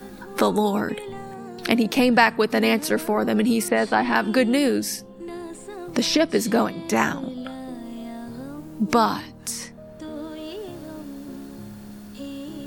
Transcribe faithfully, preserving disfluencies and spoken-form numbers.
the Lord. And he came back with an answer for them, and he says, I have good news. The ship is going down. But